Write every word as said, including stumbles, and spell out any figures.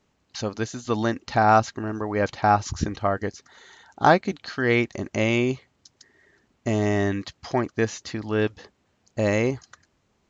So if this is the lint task, remember we have tasks and targets. I could create an A and point this to lib A.